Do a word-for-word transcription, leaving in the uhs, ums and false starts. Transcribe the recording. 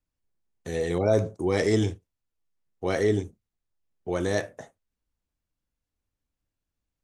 آه، الولد وائل. وائل. ولاء.